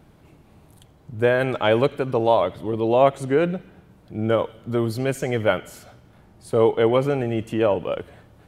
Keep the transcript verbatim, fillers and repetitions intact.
Then I looked at the logs. Were the logs good? No, there was missing events. So it wasn't an E T L bug.